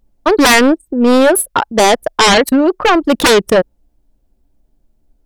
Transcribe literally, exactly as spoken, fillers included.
Plans meals that are too complicated.